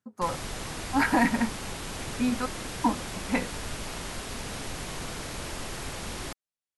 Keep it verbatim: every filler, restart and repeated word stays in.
ちょっと、いいと思って。